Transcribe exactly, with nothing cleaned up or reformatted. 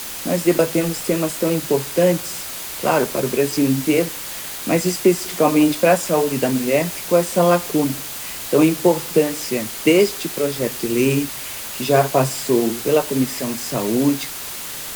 nós debatemos temas tão importantes, claro, para o Brasil inteiro, mas especificamente para a saúde da mulher, ficou essa lacuna. Então, a importância deste projeto de lei, que já passou pela Comissão de Saúde,